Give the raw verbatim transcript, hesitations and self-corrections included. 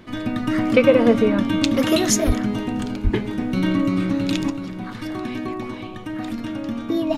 ¿Qué quieres decir? Lo quiero ser.